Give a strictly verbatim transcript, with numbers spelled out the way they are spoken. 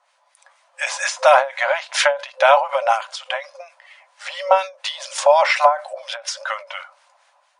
Es ist daher gerechtfertigt, darüber nachzudenken, wie man diesen Vorschlag umsetzen könnte.